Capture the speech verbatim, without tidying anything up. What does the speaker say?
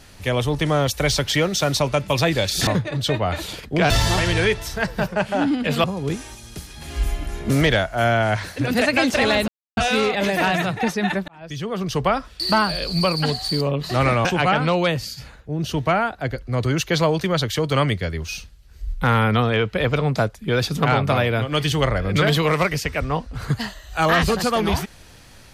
Que les últimes tres seccions s'han saltat pels aires. No, un sopar. Un... Mai millor dit. És l'home avui? Mira... Uh... No fes aquell silenci elegant que sempre fas. T'hi jugues un sopar? Va. Eh, un vermut, si vols. No, no, no. Sopar, a que no ho és. Un sopar... A que... No, tu dius que és l'última secció autonòmica, dius. Ah, no, he, he preguntat. Jo he deixat una ah, pregunta a l'aire. No, no t'hi jugues res, doncs, eh? No m'hi jugues res perquè sé que no. A les dotze del migdia...